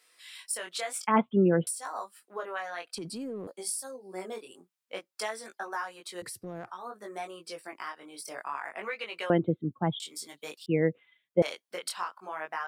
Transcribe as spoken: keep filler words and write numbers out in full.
So just asking yourself, what do I like to do, is so limiting. It doesn't allow you to explore all of the many different avenues there are. And we're going to go into some questions in a bit here that, that talk more about